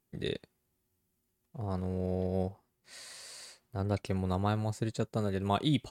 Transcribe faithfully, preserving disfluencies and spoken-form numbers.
で、あのー、なんだっけ、もう名前も忘れちゃったんだけど、まあいいパ